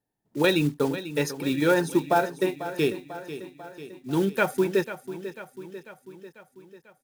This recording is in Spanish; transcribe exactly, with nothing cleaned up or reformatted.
Wellington escribió en su parte que nunca fui testigo